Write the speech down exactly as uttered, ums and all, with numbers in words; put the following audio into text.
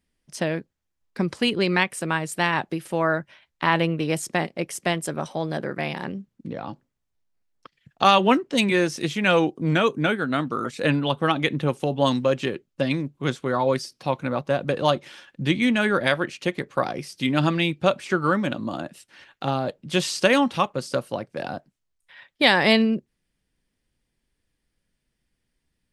to completely maximize that before adding the exp expense of a whole nother van. Yeah. Uh, one thing is, is, you know, know, know your numbers, and like, we're not getting to a full blown budget thing because we're always talking about that. But like, do you know your average ticket price? Do you know how many pups you're grooming a month? Uh, just stay on top of stuff like that. Yeah. And